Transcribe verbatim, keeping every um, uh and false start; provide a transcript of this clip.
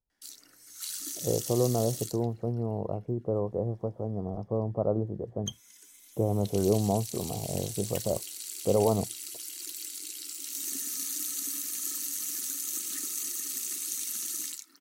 Eh, solo una vez que tuve un sueño así, pero que ese fue sueño, me fue un parálisis del sueño. Que me subió un monstruo, más sí fue feo. Pero bueno.